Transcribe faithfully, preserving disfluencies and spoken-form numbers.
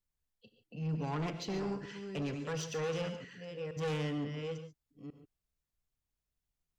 you want it to and you're frustrated, then